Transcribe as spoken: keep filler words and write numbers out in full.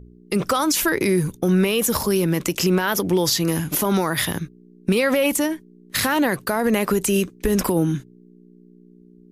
Een kans voor u om mee te groeien met de klimaatoplossingen van morgen. Meer weten? Ga naar carbon equity punt com.